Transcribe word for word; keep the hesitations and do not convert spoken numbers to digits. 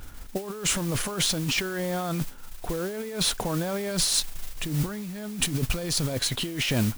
orders from the first centurion, Quirinius Cornelius, to bring him to the place of execution.